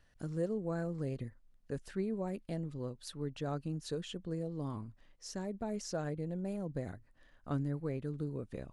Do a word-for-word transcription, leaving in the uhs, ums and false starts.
A little while later, the three white envelopes were jogging sociably along, side by side in a mailbag, on their way to Louisville.